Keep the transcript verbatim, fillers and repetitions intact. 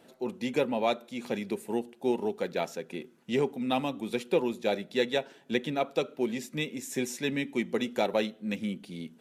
और दीगर मवाद की खरीदो फरोख्त को रोका जा सके। यह हुक्मनामा गुज़श्ता रोज जारी किया गया, लेकिन अब तक पुलिस ने इस सिलसिले में कोई बड़ी कार्रवाई नहीं की।